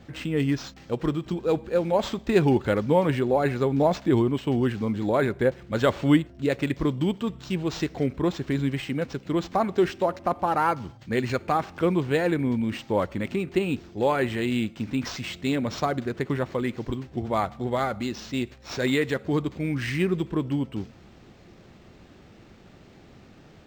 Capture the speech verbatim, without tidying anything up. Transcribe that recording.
tinha isso. É o produto, é o, é o nosso terror, cara. Donos de lojas é o nosso terror. Eu não sou hoje dono de loja até, mas já fui. E é aquele produto que você comprou, você fez um investimento, você trouxe, tá no teu estoque, tá parado, né? Ele já tá ficando velho no, no estoque, né? Quem tem loja aí, quem tem sistema, sabe, até que eu já falei que é o produto curva A, curva A, B, C. Isso aí é de acordo com o giro do produto.